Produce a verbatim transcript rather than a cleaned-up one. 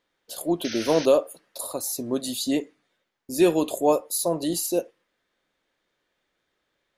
Route de Vendat, tracé modifié, zéro trois, cent dix